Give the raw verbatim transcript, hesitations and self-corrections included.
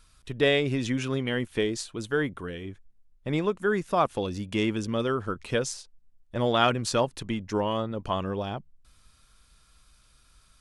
Today, his usually merry face was very grave, and he looked very thoughtful as he gave his mother her kiss and allowed himself to be drawn upon her lap.